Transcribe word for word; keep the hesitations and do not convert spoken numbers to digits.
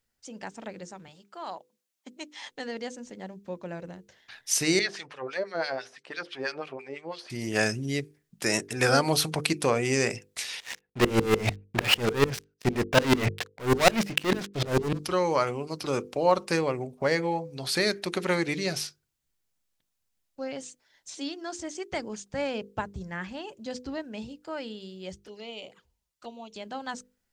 Sin casa regreso a México. Me deberías enseñar un poco, la verdad. Sí, sin problema. Si quieres, pues ya nos reunimos y ahí te- le damos un poquito ahí de, de, de ajedrez sin detalle. O igual, y si quieres, pues algún otro, algún otro deporte o algún juego. No sé, ¿tú qué preferirías? Pues sí, no sé si te guste patinaje. Yo estuve en México y estuve como yendo a unas